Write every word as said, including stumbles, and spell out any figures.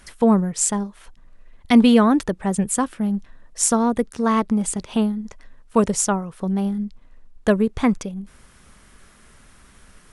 former self, and beyond the present suffering saw the gladness at hand for the sorrowful man, the repenting.